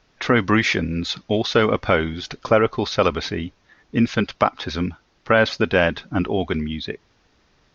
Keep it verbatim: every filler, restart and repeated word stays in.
Trobriand also opposed clerical celibacy, infant baptism, prayers for the dead, and organ music.